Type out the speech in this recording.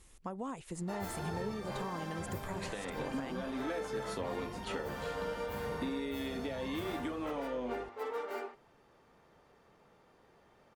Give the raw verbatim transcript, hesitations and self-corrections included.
My wife is nursing him all the time and is depressed. En la iglesia, so I went to church. Y de ahí yo no...